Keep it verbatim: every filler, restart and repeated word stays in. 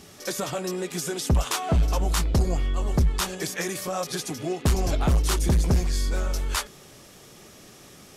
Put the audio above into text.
It's a hundred niggas in the spot. I won't keep going. It's eighty-five just to walk on. I don't talk to these niggas.